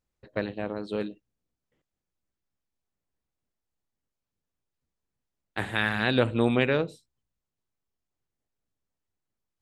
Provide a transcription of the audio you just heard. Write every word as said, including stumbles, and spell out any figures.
¿Cuál es la rasuela? Ajá, los números.